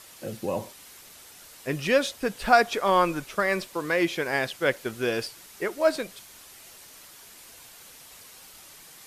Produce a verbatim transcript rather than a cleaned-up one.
as well. And just to touch on the transformation aspect of this, it wasn't